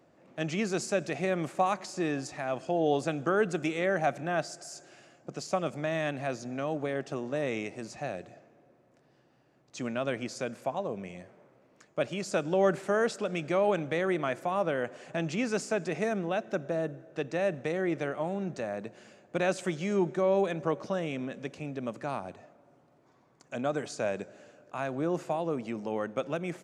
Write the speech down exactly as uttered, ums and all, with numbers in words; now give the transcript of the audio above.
And Jesus said to him, "Foxes have holes, and birds of the air have nests, but the Son of Man has nowhere to lay his head." To another he said, "Follow me." But he said, "Lord, first let me go and bury my father." And Jesus said to him, "Let the, bed, the dead bury their own dead, but as for you, go and proclaim the kingdom of God." Another said, "I will follow you, Lord, but let me